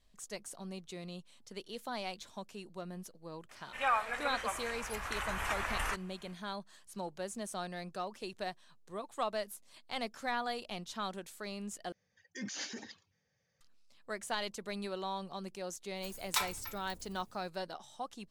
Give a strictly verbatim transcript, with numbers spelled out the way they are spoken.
sticks on their journey to the F I H Hockey Women's World Cup. Throughout the series, we'll hear from pro-captain Megan Hull, small business owner and goalkeeper Brooke Roberts, Anna Crowley, and childhood friends. We're excited to bring you along on the girls' journeys as they strive to knock over the hockey